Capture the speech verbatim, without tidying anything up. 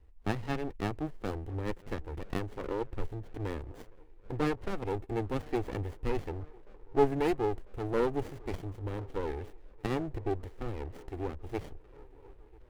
I had an ample fund in my exchequer to answer old Pilkington's demands, and by a prevalent and industrious anticipation, was enabled to lull the suspicions of my employers, and to bid defiance to the opposition.